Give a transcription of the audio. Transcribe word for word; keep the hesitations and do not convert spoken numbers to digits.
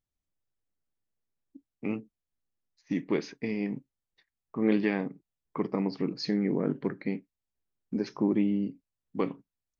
Mm, sí, pues eh, con él ya cortamos relación igual porque descubrí, bueno,